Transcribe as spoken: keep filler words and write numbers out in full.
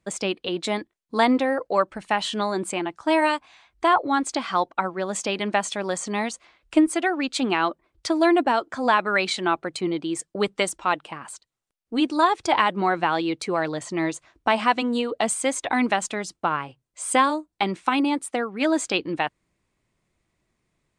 estate agent, lender, or professional in Santa Clara that wants to help our real estate investor listeners, consider reaching out to learn about collaboration opportunities with this podcast. We'd love to add more value to our listeners by having you assist our investors buy, sell, and finance their real estate investments.